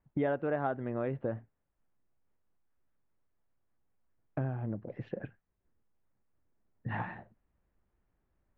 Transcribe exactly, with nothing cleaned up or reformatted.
Y ahora tú eres admin, ¿oíste? Ah, no puede ser. Ah,